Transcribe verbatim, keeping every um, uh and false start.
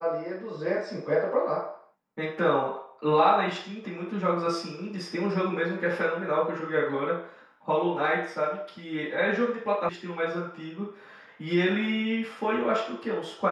Ali é duzentos e cinquenta pra lá. Então, lá na Steam tem muitos jogos assim indies. Tem um jogo mesmo que é fenomenal que eu joguei agora, Hollow Knight, sabe? Que é jogo de plataforma estilo mais antigo. E ele foi, eu acho que o quê? Uns